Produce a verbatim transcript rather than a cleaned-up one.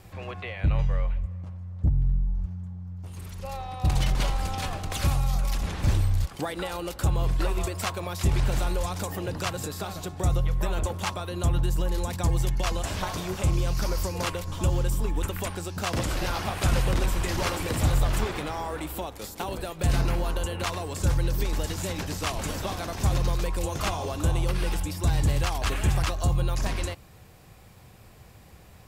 With Dan on, bro. Right now on the come up, lately been talking my shit because I know I come from the gutter since I was your brother. Then I go pop out in all of this linen like I was a baller. How can you hate me? I'm coming from under. Nowhere to sleep, what the fuck is a cover? Now I pop out of Balenciaga, they rollers, man, tell us I'm tweaking, I already fucked us. I was down bad, I know I done it all, I was serving the fiends, let his Zanny dissolve. If I got a problem, I'm making one call, while none of your niggas be sliding at all. But it's like an oven, I'm packing that.